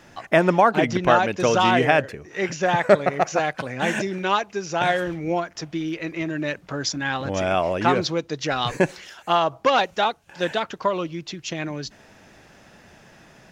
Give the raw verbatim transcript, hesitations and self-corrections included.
And the marketing department told desire, you you had to. Exactly, exactly. I do not desire and want to be an internet personality. Well, it comes you... with the job. uh, but doc, the Doctor Carlo YouTube channel is